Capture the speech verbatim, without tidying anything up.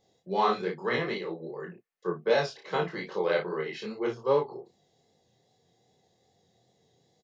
won the Grammy Award for Best Country Collaboration with Vocals.